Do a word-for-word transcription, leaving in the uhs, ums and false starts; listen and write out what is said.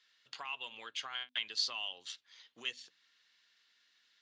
problem we're trying to solve with